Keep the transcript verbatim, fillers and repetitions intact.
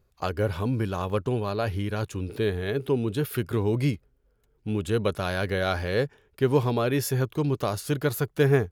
اگر ہم ملاوٹوں والا ہیرا چنتے ہیں تو مجھے فکر ہوگی۔ مجھے بتایا گیا ہے کہ وہ ہماری صحت کو متاثر کر سکتے ہیں۔